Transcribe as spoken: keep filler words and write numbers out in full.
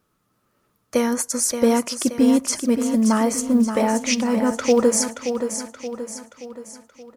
Der ist das Berggebiet mit den meisten Bergsteiger-Todesfällen.